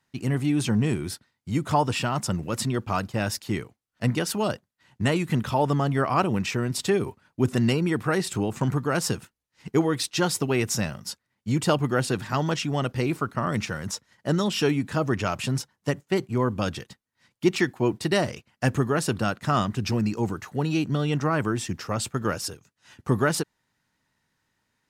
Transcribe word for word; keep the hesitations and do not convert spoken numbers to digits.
interviews or news, you call the shots on what's in your podcast queue. And guess what? Now you can call them on your auto insurance too with the Name Your Price tool from Progressive. It works just the way it sounds. You tell Progressive how much you want to pay for car insurance, and they'll show you coverage options that fit your budget. Get your quote today at Progressive dot com to join the over twenty-eight million drivers who trust Progressive. Progressive.